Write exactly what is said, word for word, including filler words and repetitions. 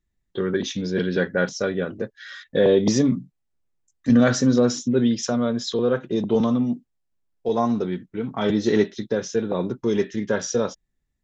sektörde işimize yarayacak dersler geldi. E, bizim üniversitemiz aslında bilgisayar mühendisliği olarak e, donanım olan da bir bölüm. Ayrıca elektrik dersleri de aldık. Bu elektrik dersleri aslında